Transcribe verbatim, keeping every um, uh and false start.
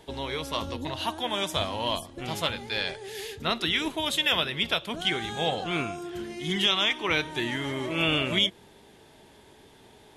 この良さとこの箱の良さを足されて、うん、なんと ユーフォー シネマで見た時よりも、うん、いいんじゃないこれっていう雰囲気、